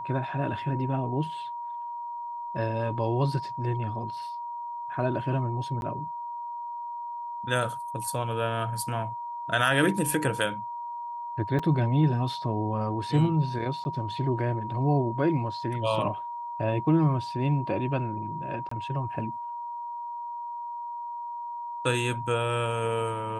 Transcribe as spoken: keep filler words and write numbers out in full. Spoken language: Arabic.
كده الحلقة الأخيرة دي بقى بص، آه بوظت الدنيا خالص. الحلقة الأخيرة من الموسم الأول. لا خلصانة، ده أنا هسمعه. أنا عجبتني الفكرة فعلا. فكرته جميلة يا اسطى، و- مم. وسيمونز يا اسطى تمثيله جامد، هو وباقي الممثلين اه. الصراحة. يعني كل الممثلين تقريبا آه، تمثيلهم حلو. طيب، آه